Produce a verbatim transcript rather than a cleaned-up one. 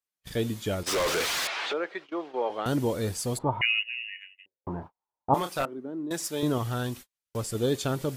خیلی جذابه، چرا که جو واقعا با احساس و اما تقریبا نصف این آهنگ با صدای چند تا